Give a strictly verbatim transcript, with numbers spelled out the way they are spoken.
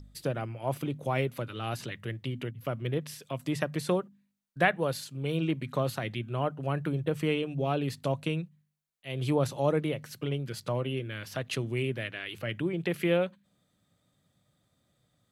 that I'm awfully quiet for the last like twenty, twenty-five minutes of this episode. That was mainly because I did not want to interfere him while he's talking. And he was already explaining the story in a, such a way that uh, if I do interfere,